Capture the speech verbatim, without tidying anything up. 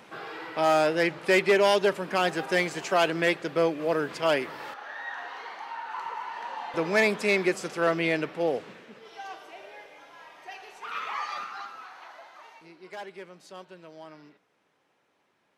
Uh, they, they did all different kinds of things to try to make the boat watertight. The winning team gets to throw me in the pool. You, you got to give them something to want them